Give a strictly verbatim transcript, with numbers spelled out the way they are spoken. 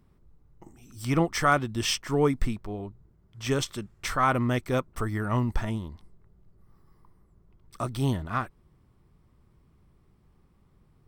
you don't try to destroy people just to try to make up for your own pain. Again, I